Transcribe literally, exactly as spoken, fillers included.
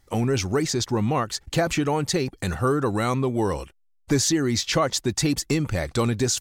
owner's racist remarks captured on tape and heard around the world. The series charts the tape's impact on a dysfunctional